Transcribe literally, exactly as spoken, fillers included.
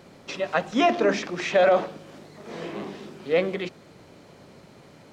Ať je trošku šaro, jen když